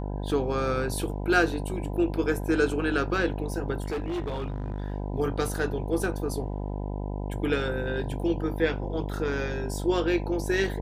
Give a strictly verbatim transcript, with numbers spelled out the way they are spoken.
sur, euh, sur plage et tout. Du coup, on peut rester la journée là-bas et le concert, bah, toute la nuit, bah, on, bon, on le passera dans le concert de toute façon. Du coup, là, du coup on peut faire entre euh, soirée, concert